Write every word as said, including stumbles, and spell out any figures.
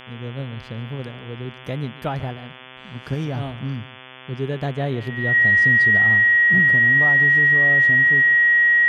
那个问问神父的，我就赶紧抓下来了。可以啊，嗯，我觉得大家也是比较感兴趣的啊。嗯、可能吧，就是说神父